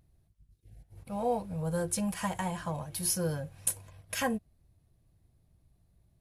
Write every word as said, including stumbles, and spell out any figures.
哦，我的静态爱好啊，就是看